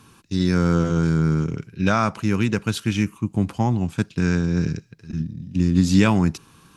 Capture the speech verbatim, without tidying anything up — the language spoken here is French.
Et euh, là, a priori, d'après ce que j'ai cru comprendre, en fait, le- les, les I A ont été